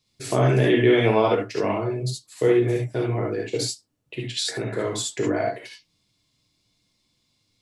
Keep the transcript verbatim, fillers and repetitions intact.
Find that you're doing a lot of drawings before you make them, or they just, do you just kind of go direct?